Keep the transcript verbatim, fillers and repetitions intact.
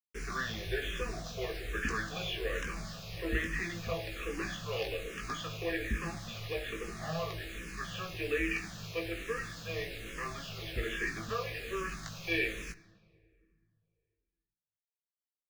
There's so much more for triglyceride, for maintaining healthy cholesterol levels, for supporting healthy, flexible arteries, for circulation. But the first thing our listeners are going to say, the very first thing